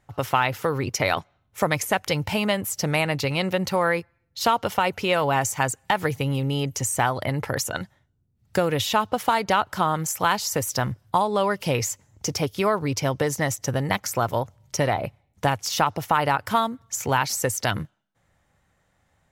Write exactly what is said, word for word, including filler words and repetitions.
Shopify for retail. From accepting payments to managing inventory, Shopify P O S has everything you need to sell in person. Go to shopify.com slash system, all lowercase, to take your retail business to the next level today. That's shopify.com slash system.